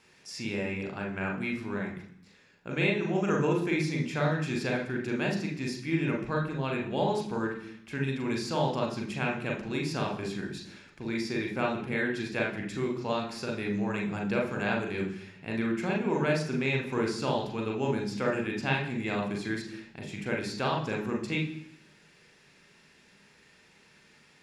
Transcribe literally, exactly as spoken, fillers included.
C A, I'm Matt Weaverink. A man and woman are both facing charges after a domestic dispute in a parking lot in Wallsburg turned into an assault on some Chatham police officers. Police say they found the pair just after two o'clock Sunday morning on Dufferin Avenue, and they were trying to arrest the man for assault when the woman started attacking the officers as she tried to stop them from taking